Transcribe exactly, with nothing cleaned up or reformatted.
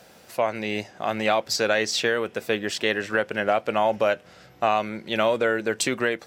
on the on the opposite ice here with the figure skaters ripping it up and all, but um, you know, they're they're two great